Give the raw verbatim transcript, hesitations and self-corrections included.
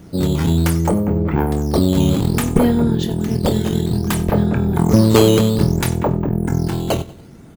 Bien, j'aimerais bien, j'aimerais bien.